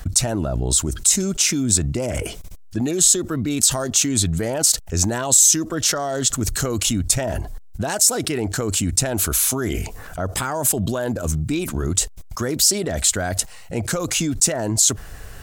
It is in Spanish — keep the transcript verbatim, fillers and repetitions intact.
ten levels with two chews a day. The new SuperBeets Hard Chews Advanced is now supercharged with Co Q ten. That's like getting Co Q ten for free. Our powerful blend of beetroot, grapeseed extract, and Co Q ten